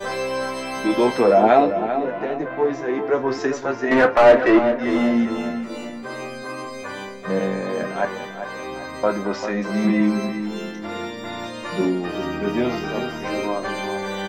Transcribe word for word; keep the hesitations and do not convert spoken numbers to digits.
do doutorado e até depois aí para vocês fazerem a parte aí de é, a, a de vocês de do meu Deus do céu.